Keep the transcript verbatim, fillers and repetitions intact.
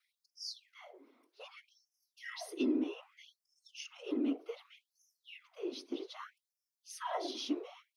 Yeni bir ders ilmeğimle, şunu ilmeklerimin yönü değiştireceğim. Sağ şişimi